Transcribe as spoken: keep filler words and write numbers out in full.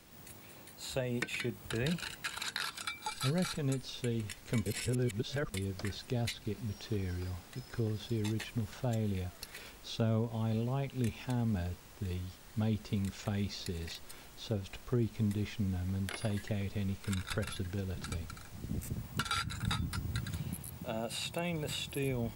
say it should be. I reckon it's the compatibility of this gasket material that caused the original failure. So I lightly hammered the mating faces so as to precondition them and take out any compressibility. Uh, stainless steel